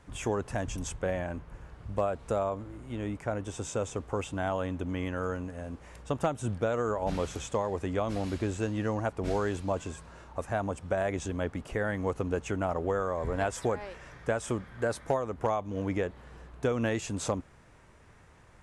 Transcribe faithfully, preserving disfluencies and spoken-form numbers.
short attention span, but um, you know, you kind of just assess their personality and demeanor, and, and sometimes it's better almost to start with a young one, because then you don't have to worry as much as of how much baggage they might be carrying with them that you're not aware of, and that's, that's what right. that's what that's part of the problem when we get donations. Some